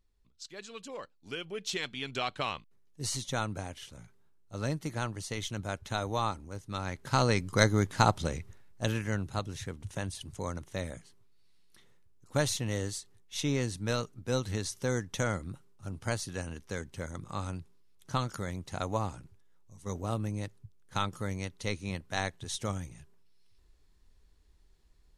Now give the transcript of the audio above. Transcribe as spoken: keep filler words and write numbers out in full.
Schedule a tour. live with champion dot com. This is John Batchelor. A lengthy conversation about Taiwan with my colleague Gregory Copley, editor and publisher of Defense and Foreign Affairs. The question is, Xi has mil- built his third term, unprecedented third term, on conquering Taiwan, overwhelming it, conquering it, taking it back, destroying it.